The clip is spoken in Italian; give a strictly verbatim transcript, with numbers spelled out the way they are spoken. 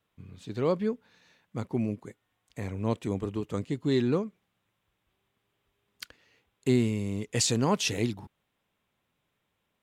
non si trova più, ma comunque era un ottimo prodotto anche quello. E, e se no c'è il